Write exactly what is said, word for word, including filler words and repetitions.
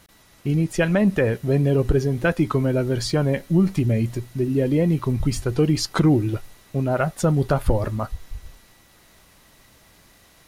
Inizialmente vennero presentati come la versione "Ultimate" degli alieni conquistatori Skrull, una razza mutaforma.